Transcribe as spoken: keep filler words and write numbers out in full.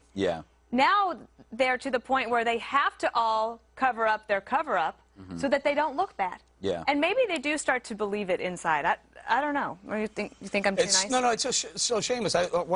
Yeah. Now they're to the point where they have to all cover up their cover-up mm-hmm. so that they don't look bad. Yeah. And maybe they do start to believe it inside. I, I don't know. Or you think, you think I'm too it's, nice? No, no, it's just so Seamus. I,